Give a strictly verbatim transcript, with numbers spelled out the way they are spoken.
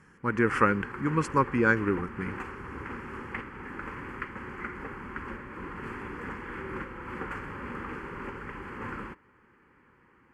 My dear friend, you must not be angry with me.